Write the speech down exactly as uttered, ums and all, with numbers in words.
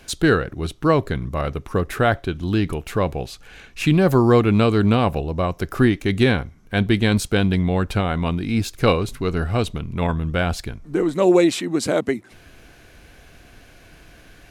spirit was broken by the protracted legal troubles. She never wrote another novel about the Creek again, and began spending more time on the East Coast with her husband, Norman Baskin. There was no way she was happy.